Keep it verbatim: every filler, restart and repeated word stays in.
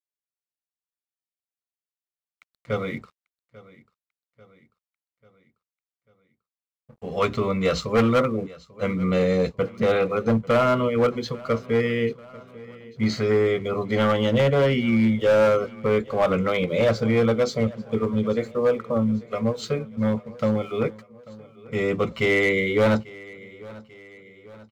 Qué rico, qué rico, qué rico, qué rico, qué rico. Hoy tuve un día súper largo. Em, Me desperté re temprano, igual me hice un café, hice mi rutina mañanera y ya después, como a las nueve y media, salí de la casa, me junté con mi pareja, igual con la Monse, nos juntamos en Ludec, eh, porque iban a